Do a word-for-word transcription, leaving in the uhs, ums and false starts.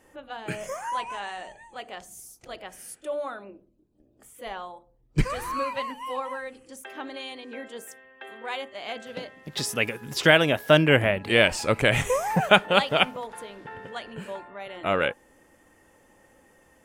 of a like a like a like a storm cell, just moving forward, just coming in, and you're just right at the edge of it. Just like a, straddling a thunderhead. Yes. Okay. lightning bolting, lightning bolt right in. All right.